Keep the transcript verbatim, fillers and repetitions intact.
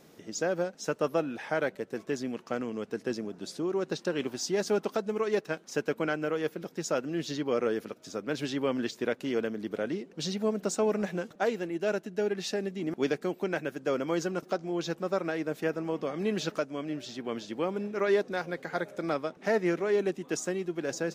حسابها، ستظل الحركة تلتزم القانون وتلتزم الدستور وتشتغل في السياسة وتقدم رؤيتها. ستكون عندنا رؤية في الاقتصاد، مش نجيبوها الرؤية في الاقتصاد، مش نجيبوها من الاشتراكية ولا من الليبرالية، مش نجيبوها من تصور نحن. أيضا إدارة الدولة للشأن الديني، وإذا كنا احنا في الدولة ما يلزمنا نقدموا وجهة نظرنا أيضا في هذا الموضوع. منين مش نقدموها، منين مش نجيبوها، مش نجيبوها من رؤيتنا احنا كحركة النهضة. هذه الرؤية التي تستند بالأساس